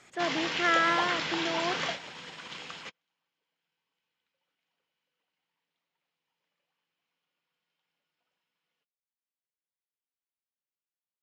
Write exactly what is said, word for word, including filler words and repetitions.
สวัสดีค่ะคุณนุช